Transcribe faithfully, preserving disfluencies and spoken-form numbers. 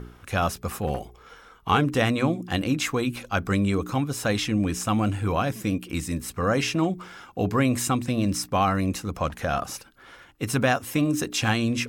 podcast before. I'm Daniel, and each week I bring you a conversation with someone who I think is inspirational or brings something inspiring to the podcast. It's about things that change